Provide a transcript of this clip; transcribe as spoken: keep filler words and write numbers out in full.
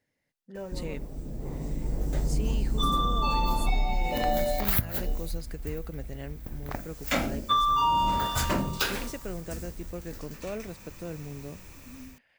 Sí, sí, justo este, este mar de cosas que te digo que me tenían muy preocupada y pensando mucho. Yo quise preguntarte a ti porque con todo el respeto del mundo,